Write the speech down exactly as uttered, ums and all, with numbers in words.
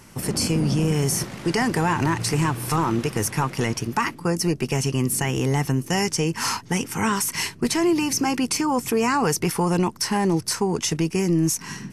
For two years. We don't go out and actually have fun because calculating backwards we'd be getting in, say, eleven thirty, late for us, which only leaves maybe two or three hours before the nocturnal torture begins.